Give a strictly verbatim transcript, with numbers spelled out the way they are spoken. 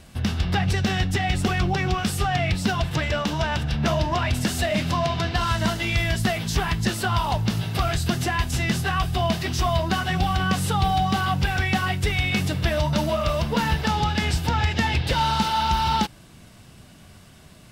Back to the days when we were slaves, no freedom left, no rights to say. For over nine hundred years they tracked us all. First for taxes, now for control. Now they want our soul, our very I D, to build a world where no one is free. They go.